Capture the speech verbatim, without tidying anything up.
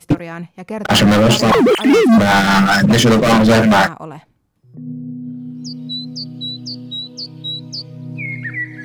historiaan ja kertoo, että ole.